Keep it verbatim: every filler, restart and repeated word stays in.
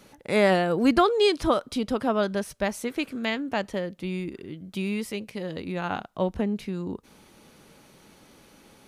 Uh, we don't need to, to talk about the specific man, but uh, do you, do you think uh, you are open to